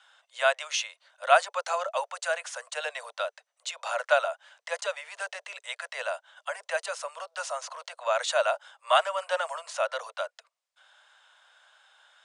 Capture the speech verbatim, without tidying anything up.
या दिवशी राजपथावर औपचारिक संचलने होतात, जी भारताला, त्याच्या विविधतेतील एकतेला आणि त्याच्या समृद्ध सांस्कृतिक वारशाला मानवंदना म्हणून सादर होतात.